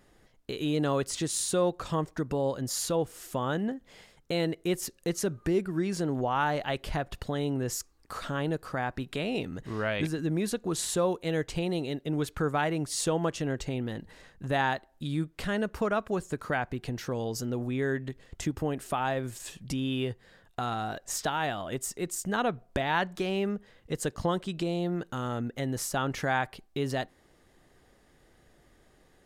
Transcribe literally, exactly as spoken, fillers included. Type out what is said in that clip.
You know, it's just so comfortable and so fun. And it's it's a big reason why I kept playing this kind of crappy game. Right. The, the music was so entertaining and, and was providing so much entertainment that you kind of put up with the crappy controls and the weird two point five D uh, style. It's it's not a bad game. It's a clunky game, um, and the soundtrack is at